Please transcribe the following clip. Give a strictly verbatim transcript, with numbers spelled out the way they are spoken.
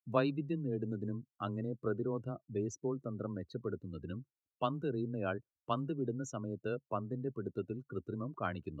വൈവിധ്യം നേടുന്നതിനും അങ്ങനെ പ്രതിരോധ ബേസ്ബോൾ തന്ത്രം മെച്ചപ്പെടുത്തുന്നതിനും പന്തെറിയുന്നയാൾ പന്ത് വിടുന്ന സമയത്ത് പന്തിൻ്റെ പിടുത്തത്തിൽ കൃത്രിമം കാണിക്കുന്നു.